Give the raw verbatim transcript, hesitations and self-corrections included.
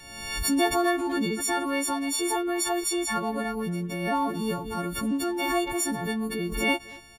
핸드폰을 일사구에서는 신선물 설치 작업을 하고 있는데요. 이 업화로 동전의 하이패스 나름으로 이제